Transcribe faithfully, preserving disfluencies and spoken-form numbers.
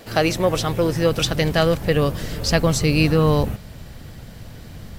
Jihadismo, pues han producido otros atentados, pero se ha conseguido